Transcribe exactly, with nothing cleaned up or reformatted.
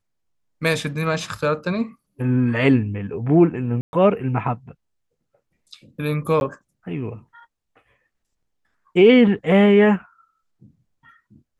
ماشي، اديني ماشي اختيارات تاني. العلم، القبول، الانكار، المحبة. الإنكار. ايوه. ايه الآية